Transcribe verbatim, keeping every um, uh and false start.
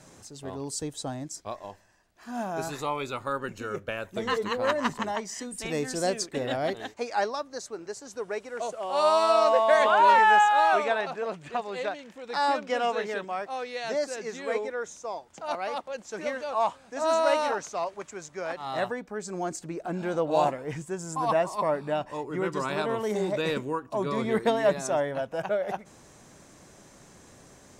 This is oh. a little safe science. Uh-oh. This is always a harbinger of bad things to come. You're in a nice suit Save today, so suit. That's good, all right? Hey, I love this one. This is the regular... Oh, oh there it is. Oh. We got a little double shot. For the oh, get over position. Here, Mark. Oh, yeah, this is you. regular salt, all right? Oh, so here, oh, this oh. is regular salt, which was good. Uh, Every person wants to be under the water. Oh. This is the oh. best part. Now, oh, remember, you were just I have a full day of work to oh, go Oh, do you here. really? Yeah. I'm sorry about that. All right.